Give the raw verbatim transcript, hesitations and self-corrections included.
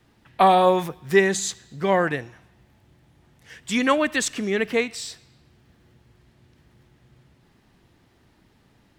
of this garden. Do you know what this communicates?